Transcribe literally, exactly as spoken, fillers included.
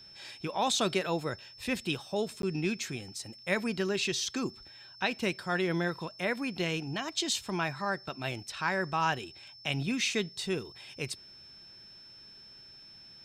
You'll also get over fifty whole food nutrients in every delicious scoop. I take Cardio Miracle every day, not just for my heart, but my entire body. And you should too. It's